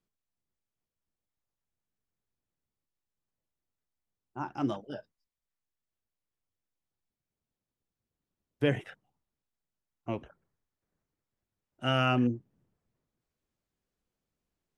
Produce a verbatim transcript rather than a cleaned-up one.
Not on the list. Very okay. Um,